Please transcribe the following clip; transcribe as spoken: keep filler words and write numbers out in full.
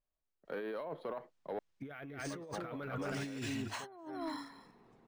إيه، اه بصراحه هو يعني السوق عملها معايا.